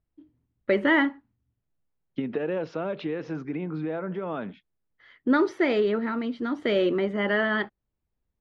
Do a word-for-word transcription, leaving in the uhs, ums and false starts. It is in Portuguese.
Pois é. Que interessante, esses gringos vieram de onde? Não sei, eu realmente não sei, mas era.